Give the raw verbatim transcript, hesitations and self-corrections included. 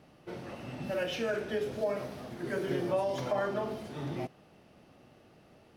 And I should at this point because it involves Cardinal.